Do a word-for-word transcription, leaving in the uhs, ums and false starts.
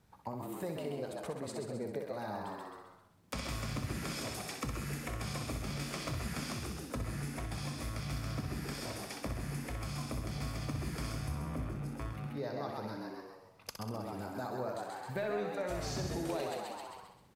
I'm thinking that's probably still going to be a bit loud. Yeah, I'm liking that. I'm liking that. That works. Very, very simple way